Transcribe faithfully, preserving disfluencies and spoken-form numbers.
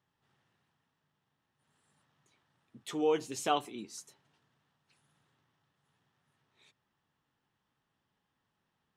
towards the southeast.